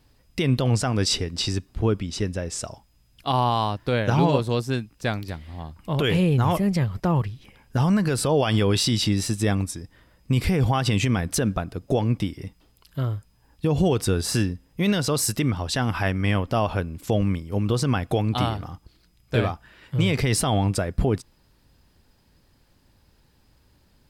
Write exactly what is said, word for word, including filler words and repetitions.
电动上的钱其实不会比现在少啊。对，然后如果说是这样讲的话，哦、对，欸、然后你这样讲有道理耶。然后那个时候玩游戏其实是这样子，你可以花钱去买正版的光碟，嗯，又或者是因为那个时候 Steam 好像还没有到很风靡，我们都是买光碟嘛，啊、对吧？对，你也可以上网载破。